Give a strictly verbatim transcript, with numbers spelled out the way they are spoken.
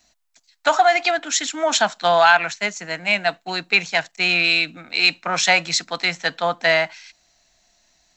Το είχαμε δει και με τους σεισμούς αυτό, άλλωστε, έτσι δεν είναι, που υπήρχε αυτή η προσέγγιση, υποτίθεται τότε,